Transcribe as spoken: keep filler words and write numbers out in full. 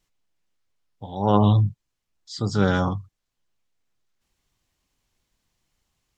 哦，是这样。